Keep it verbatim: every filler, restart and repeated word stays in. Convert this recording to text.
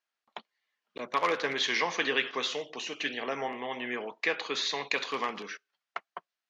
La parole est à Monsieur Jean-Frédéric Poisson, pour soutenir l'amendement numéro quatre cent quatre-vingt-deux.